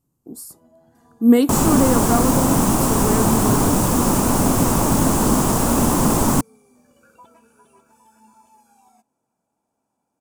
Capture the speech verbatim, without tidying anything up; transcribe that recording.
Make sure they are relevant to where you